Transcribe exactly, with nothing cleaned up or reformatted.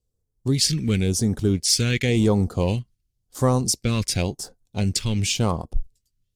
Recent winners include Sergei Yonkor, Franz Bartelt, and Tom Sharp.